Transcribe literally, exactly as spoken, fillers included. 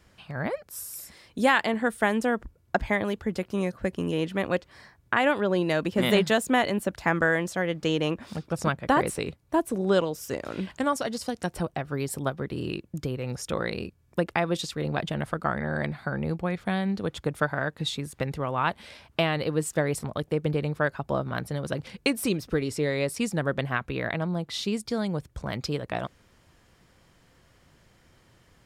parents? Yeah, and her friends are apparently predicting a quick engagement, which I don't really know because yeah. they just met in September and started dating. Like, let's not get that's, crazy. That's a little soon. And also, I just feel like that's how every celebrity dating story, like I was just reading about Jennifer Garner and her new boyfriend, which good for her because she's been through a lot. And it was very similar. Like they've been dating for a couple of months and it was like, it seems pretty serious. He's never been happier. And I'm like, she's dealing with plenty. Like I don't.